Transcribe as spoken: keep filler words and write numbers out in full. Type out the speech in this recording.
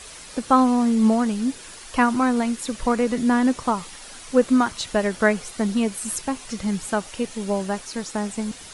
The following morning, Count Marlanx reported at nine o'clock, with much better grace than he had suspected himself capable of exercising.